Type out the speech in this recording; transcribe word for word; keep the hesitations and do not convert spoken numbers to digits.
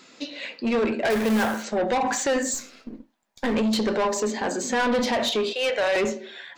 You open up four boxes, and each of the boxes has a sound attached. You hear those,